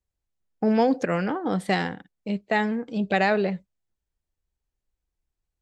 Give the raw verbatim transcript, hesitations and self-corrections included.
un monstruo, ¿no? O sea, es tan imparable.